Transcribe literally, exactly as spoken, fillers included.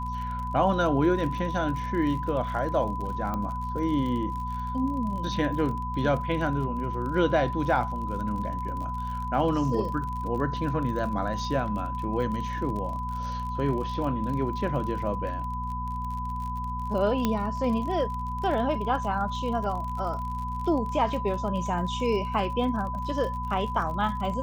然后呢，我有点偏向去一个海岛国家嘛，所以之前就比较偏向这种就是热带度假风格的那种感觉嘛。然后呢，我不是我不是听说你在马来西亚嘛，就我也没去过，所以我希望你能给我介绍介绍呗。可以呀、啊，所以你是个人会比较想要去那种呃度假，就比如说你想去海边旁，就是海岛吗？还是